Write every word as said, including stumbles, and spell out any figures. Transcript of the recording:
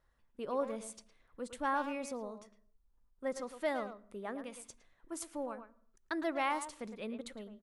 The oldest was twelve years old. Little Phil, the youngest, was four, and the rest fitted in between.